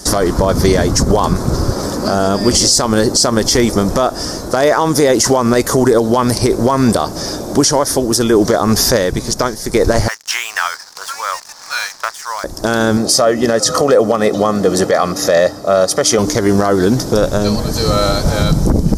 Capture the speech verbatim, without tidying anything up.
voted by V H one, uh, which is some some achievement. But they on V H one they called it a one-hit wonder, which I thought was a little bit unfair, because don't forget they had Gino as well. That's right. Um, so you know, to call it a one-hit wonder was a bit unfair, uh, especially on Kevin Rowland. But um, don't want to do a. Um